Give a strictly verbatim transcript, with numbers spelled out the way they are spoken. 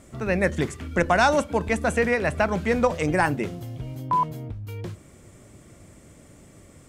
de Netflix. Preparados porque esta serie la está rompiendo en grande.